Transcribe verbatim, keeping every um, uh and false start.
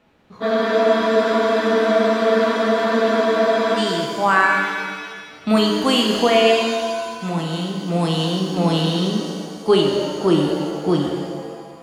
地花，玫瑰花，梅梅梅，桂桂桂。